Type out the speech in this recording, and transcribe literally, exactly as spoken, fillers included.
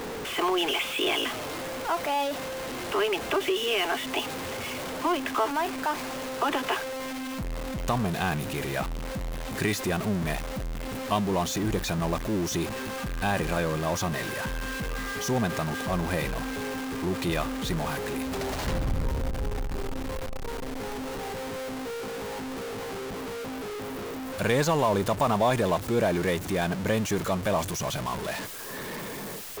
Se muille siellä. Okei. Okay. Toimit tosi hienosti. Voitko? Moikka. Odota. Tammen äänikirja. Christian Unge. Ambulanssi yhdeksän nolla kuusi. Äärirajoilla osa neljä. Suomentanut Anu Heino. Lukija Simo Häkli. Reesalla oli tapana vaihdella pyöräilyreittiään Brensyrkan pelastusasemalle.